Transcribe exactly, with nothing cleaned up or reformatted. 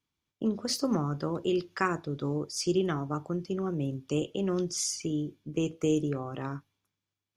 In questo modo il catodo si rinnova continuamente e non si deteriora.